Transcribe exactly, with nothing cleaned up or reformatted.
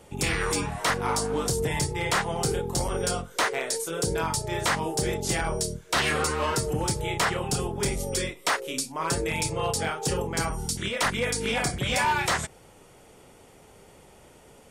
empty. I was standing on the corner, had to knock this whole bitch out. Come on, boy, get your little wig split. Keep my name up out your mouth. Yeah, yeah, yeah, yeah.